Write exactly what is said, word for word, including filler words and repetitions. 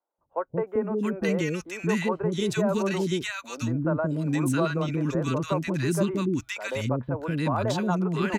ಹೊಟ್ಟೆಗೇನು ಹೊಟ್ಟೆಗೇನು ತಿಂದೆ ಈ ಜೋಕ್ ಹೋದ್ರೆ ಹೀಗೆ ಆಗೋದು. ಮುಂದಿನ ಸಲ ನೀನು ಉಳ್ಬಾರ್ದು ಅಂತಿದ್ರೆ ಸ್ವಲ್ಪ ಬುದ್ಧಿ ಕಲಿ. ಕಡೆ ಪಕ್ಷ ಒಂದು ಬಾಳೆ